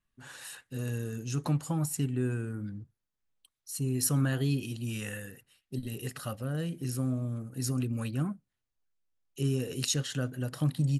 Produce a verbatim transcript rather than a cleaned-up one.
Euh, je comprends, c'est le, c'est son mari, il est, euh, il est- il travaille, ils ont, ils ont les moyens et euh, ils cherchent la, la tranquillité